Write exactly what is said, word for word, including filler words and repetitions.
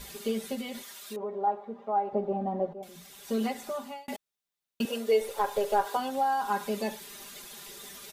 you tasted it, you would like to try it again and again. So let's go ahead and making this atte ka halwa, atte ka